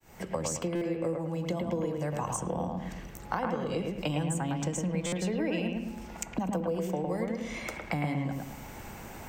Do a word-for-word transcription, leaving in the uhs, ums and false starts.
or scary, or when we don't believe they're possible. I believe, and scientists and researchers agree, that the way forward and